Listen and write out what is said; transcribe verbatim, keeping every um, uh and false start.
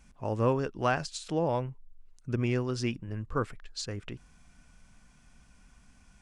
Although it lasts long, the meal is eaten in perfect safety.